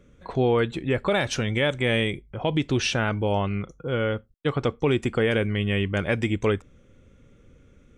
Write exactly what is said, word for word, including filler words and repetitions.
hogy ugye Karácsony Gergely habitusában, gyakorlatilag politikai eredményeiben, eddigi politikai